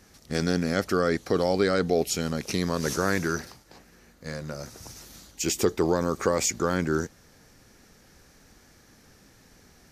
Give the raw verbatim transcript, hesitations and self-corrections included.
And then after I put all the eye bolts in, I came on the grinder and uh, just took the runner across the grinder.